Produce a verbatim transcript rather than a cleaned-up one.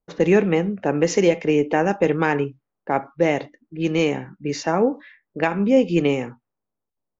Posteriorment també seria acreditada per Mali, Cap Verd, Guinea Bissau, Gàmbia i Guinea.